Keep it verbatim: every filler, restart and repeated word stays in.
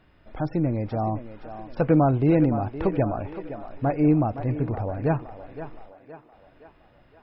ဖန်ဆီးနိုင်ခဲ့ကြောင်းစက်တင်ဘာ၄ရက်နေ့မှာထုတ်ပြန်ပါတယ်။မအေးမှာသတင်းပေးပို့ထားပါတယ်ဗျာ။